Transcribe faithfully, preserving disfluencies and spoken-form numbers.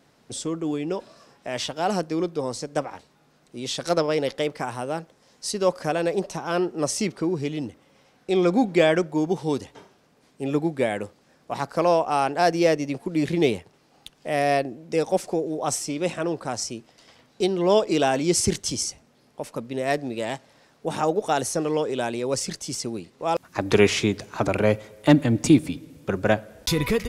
soo dhaweyno shaqaalaha dawladda hoose dabcan iyo shaqadaba inay qayb ka ahaadaan sidoo kalena inta aan nasiibka u helin in lagu gaadho goobahooda in lagu gaadho waxa kale oo aan aad iyo aad idinku dhiirinaya een de qofku uu asiibay xanuunkaasi in loo ilaaliyo sirtiisa qofka bini aadmiga ah waxa ugu qaalisan loo ilaaliyo waa sirtiisa weey Cabdirashiid Cadare M M T V Berbera shirkad